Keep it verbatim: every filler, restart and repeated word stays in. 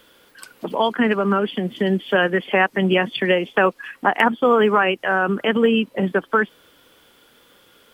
of all kinds of emotions since uh, this happened yesterday. So uh, absolutely right. Um, Italy is the first